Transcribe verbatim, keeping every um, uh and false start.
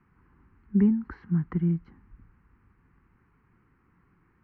бинг смотреть.